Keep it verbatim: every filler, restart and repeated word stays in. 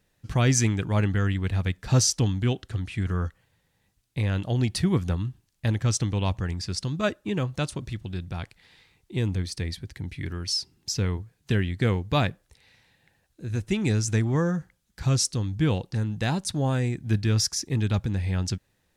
Surprising that Roddenberry would have a custom-built computer and only two of them and a custom-built operating system. But, you know, that's what people did back in those days with computers. So there you go. But the thing is, they were custom-built, and that's why the disks ended up in the hands of